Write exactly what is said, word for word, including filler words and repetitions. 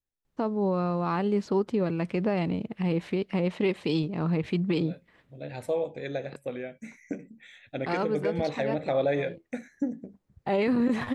طب و- وأعلي صوتي ولا كده؟ يعني هيفرق هيفرق في ايه او هيفيد بايه؟ ولا ولا هصوت، ايه اللي هيحصل يعني؟ انا اه كده بالظبط، بجمع مش حاجة الحيوانات حواليا. تلقائية. ايوه.